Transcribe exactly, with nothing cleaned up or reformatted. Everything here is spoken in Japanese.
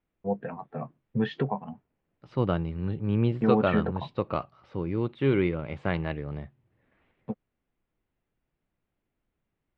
思ってなかったな。虫とかかな。そうだね。むミミズとかの幼虫とか。虫とか、そう、幼虫類は餌になるよね。